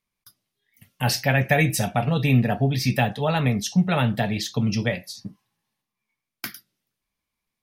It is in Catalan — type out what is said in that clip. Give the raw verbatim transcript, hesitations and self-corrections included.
Es caracteritza per no tindre publicitat o elements complementaris com joguets.